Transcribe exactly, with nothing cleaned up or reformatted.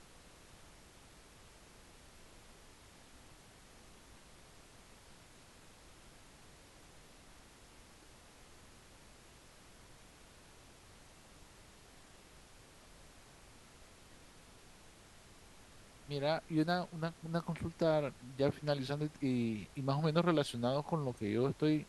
Mira, y una, una, una consulta ya finalizando y, y más o menos relacionado con lo que yo estoy